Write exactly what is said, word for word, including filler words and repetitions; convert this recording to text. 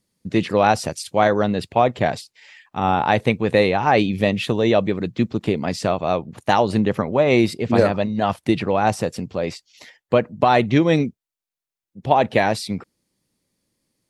digital assets. That's why I run this podcast. Uh, I think with A I, eventually I'll be able to duplicate myself a thousand different ways if yeah. I have enough digital assets in place. But by doing podcasts and